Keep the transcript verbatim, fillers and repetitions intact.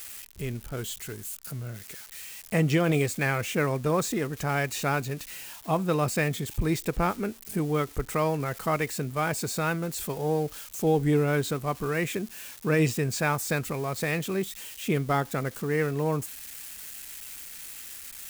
in post-truth America. And joining us now is Cheryl Dorsey, a retired sergeant of the Los Angeles Police Department who worked patrol, narcotics and vice assignments for all four bureaus of operation. Raised in South Central Los Angeles, she embarked on a career in law enforcement